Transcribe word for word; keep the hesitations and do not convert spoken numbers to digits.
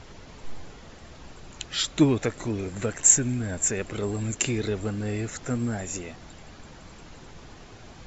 Что такое вакцинация, пролонгированная эвтаназия?